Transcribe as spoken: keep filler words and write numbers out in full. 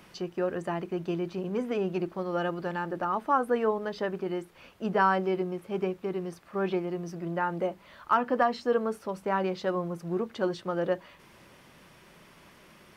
çekiyor. Özellikle geleceğimizle ilgili konulara bu dönemde daha fazla yoğunlaşabiliriz. İdeallerimiz, hedeflerimiz, projelerimiz gündemde. Arkadaşlarımız, sosyal yaşamımız, grup çalışmaları